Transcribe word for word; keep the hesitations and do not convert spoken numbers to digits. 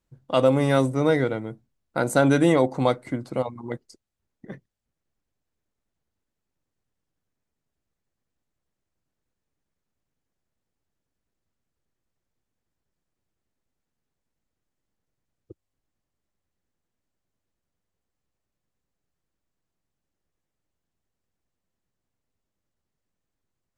Adamın yazdığına göre mi? Hani sen dedin ya okumak kültürü anlamak için.